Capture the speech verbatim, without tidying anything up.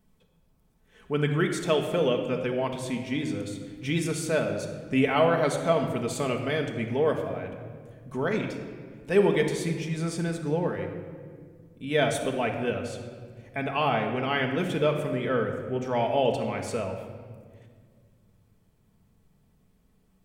When the Greeks tell Philip that they want to see Jesus, Jesus says, "The hour has come for the Son of Man to be glorified." Great! They will get to see Jesus in his glory. Yes, but like this. And I, when I am lifted up from the earth, will draw all to myself.